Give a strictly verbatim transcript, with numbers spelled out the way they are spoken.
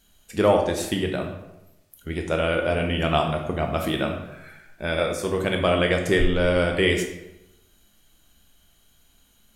gratisfeeden, vilket är, är det nya namnet på gamla feeden. Så då kan ni bara lägga till det